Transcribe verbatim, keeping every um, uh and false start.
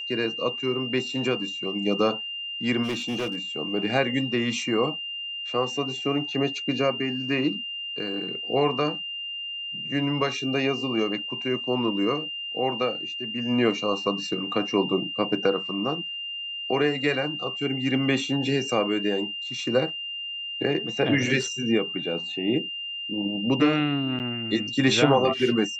kere atıyorum beşinci adisyon ya da yirmi beşinci adisyon. Böyle her gün değişiyor. Şanslı adisyonun kime çıkacağı belli değil. Ee, orada günün başında yazılıyor ve kutuya konuluyor. Orada işte biliniyor şanslı adisyonun kaç olduğu kafe tarafından. Oraya gelen atıyorum yirmi beşinci hesabı ödeyen kişiler ve mesela evet. ücretsiz yapacağız şeyi. Bu da hmm, etkileşim güzelmiş. Alabilir mesela.